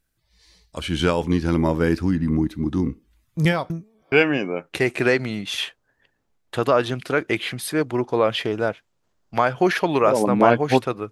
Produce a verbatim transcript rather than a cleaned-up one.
Als je zelf niet helemaal weet hoe je die moeite moet doen. Ya Krem miydi? Kekremiş. Tadı acımtırak, ekşimsi ve buruk olan şeyler. Mayhoş olur aslında, Oğlum mayhoş mayhoş tadı.